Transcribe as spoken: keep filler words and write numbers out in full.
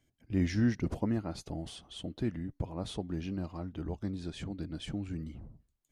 Les juges de première instance sont élus par l'Assemblée générale de l'Organisation des Nations unies.